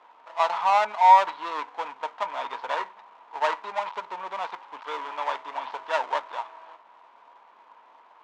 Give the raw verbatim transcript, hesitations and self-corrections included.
अरहान और ये कौन प्रथम I guess right, whitey monster तुम लोग दोनों ऐसे पूछ रहे हो, यू नो वाइटी मॉन्स्टर क्या हुआ क्या?